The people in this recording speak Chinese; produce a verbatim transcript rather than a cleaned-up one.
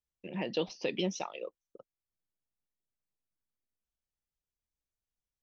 嗯，还是就随便想一个词。